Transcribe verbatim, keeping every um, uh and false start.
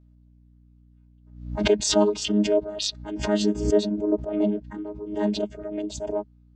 Aquests sòls són joves, en fase de desenvolupament amb abundants afloraments de roca.